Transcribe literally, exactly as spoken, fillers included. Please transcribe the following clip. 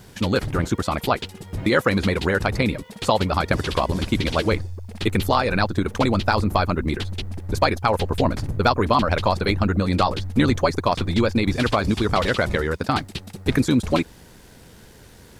lift during supersonic flight. The airframe is made of rare titanium, solving the high temperature problem and keeping it lightweight. It can fly at an altitude of twenty-one thousand five hundred meters. Despite its powerful performance, the Valkyrie bomber had a cost of eight hundred million dollars, nearly twice the cost of the U S Navy's Enterprise nuclear-powered aircraft carrier at the time. It consumes twenty